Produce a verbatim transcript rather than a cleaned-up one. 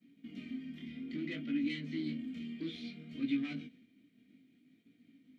क्योंकि प्रेगनेंसी उस वजूहत